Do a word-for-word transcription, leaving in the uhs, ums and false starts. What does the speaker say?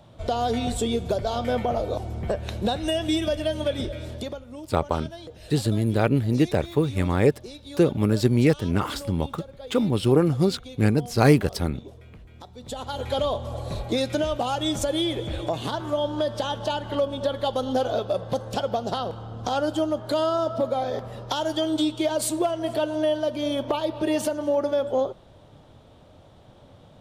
ژاپان تہ زمیندارن ہندِ طرفہٕ حمایت تہٕ منظمیت نہ آسنہٕ مۄکھٕ چھ مزورن ہنز محنت ضایع گژھان۔ विचार करो कि इतना भारी शरीर और हर रोम में चार चार किलोमीटर का बंधर पत्थर बंधा। अर्जुन कांप गए, अर्जुन जी के आंसू निकलने लगे, वाइब्रेशन मोड में पहुंच।